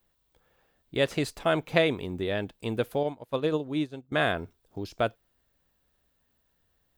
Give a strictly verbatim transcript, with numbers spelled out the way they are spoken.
Yet his time came in the end in the form of a little weazened man who spat